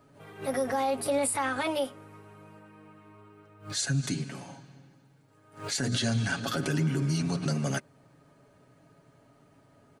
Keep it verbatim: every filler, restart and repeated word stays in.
Nagagalit sila sa akin eh. Santino, sadyang napakadaling lumimot ng mga